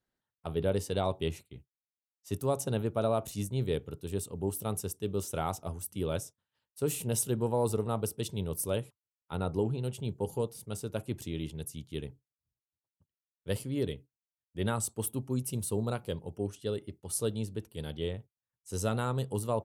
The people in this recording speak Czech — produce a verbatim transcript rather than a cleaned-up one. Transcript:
a vydali se dál pěšky. Situace nevypadala příznivě, protože z obou stran cesty byl sráz a hustý les, což neslibovalo zrovna bezpečný nocleh a na dlouhý noční pochod jsme se taky příliš necítili. Ve chvíli, kdy nás postupujícím soumrakem opouštěly i poslední zbytky naděje, se za námi ozval